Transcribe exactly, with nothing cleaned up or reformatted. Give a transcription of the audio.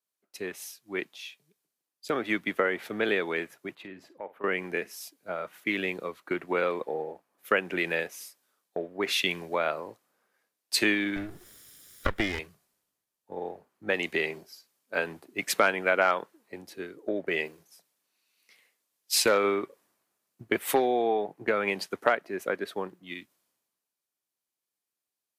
practice which some of you would be very familiar with, which is offering this uh, feeling of goodwill or friendliness or wishing well to a being or many beings, and expanding that out into all beings. So before going into the practice, I just want you